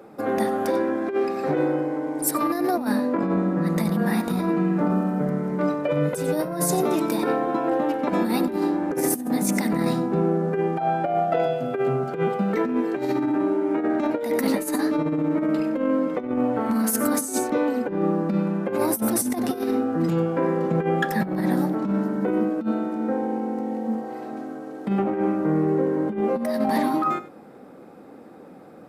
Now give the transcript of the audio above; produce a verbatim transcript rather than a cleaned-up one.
だってそんなのは当たり前で、自分を信じて前に進むしかない。だからさ、もう少しもう少しだけ頑張ろう。頑張ろう。